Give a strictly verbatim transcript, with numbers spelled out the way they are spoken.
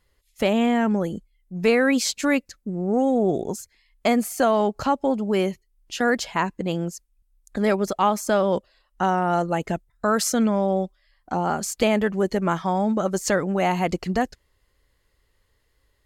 family, very strict rules. And so coupled with church happenings, there was also uh, like a personal uh, standard within my home of a certain way I had to conduct.